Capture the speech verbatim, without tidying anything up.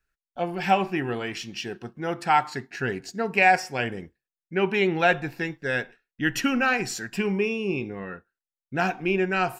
a healthy relationship with no toxic traits, no gaslighting, no being led to think that you're too nice or too mean or not mean enough